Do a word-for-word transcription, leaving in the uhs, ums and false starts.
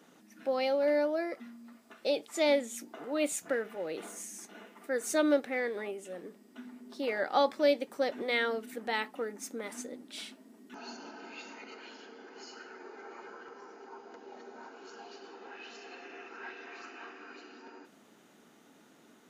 Spoiler alert, it says whisper voice for some apparent reason. Here, I'll play the clip now of the backwards message.